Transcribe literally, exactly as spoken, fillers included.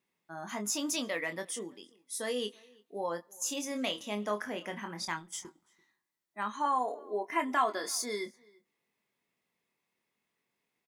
呃很亲近的人的助理，所以我其实每天都可以跟他们相处。然后我看到的是，